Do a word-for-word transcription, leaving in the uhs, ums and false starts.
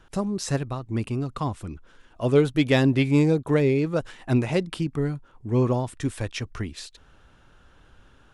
Some set about making a coffin, others began digging a grave, and the head keeper rode off to fetch a priest.